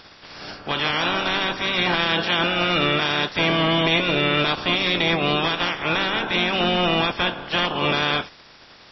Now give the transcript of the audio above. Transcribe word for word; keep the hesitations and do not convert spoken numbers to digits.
وجعلنا فيها جنات من نخيل وأعناب وفجرنا